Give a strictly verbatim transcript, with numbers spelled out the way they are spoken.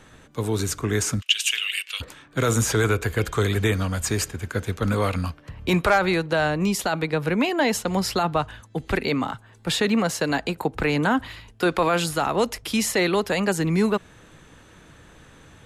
pa vozi s kolesom čez celo leto. Razen seveda takrat, ko je ledeno na cesti, takrat je pa nevarno. In pravijo, da ni slabega vremena, je samo slaba oprema. Pa še rima se na Ekoprena, to je pa vaš zavod, ki se je lotil enega zanimivega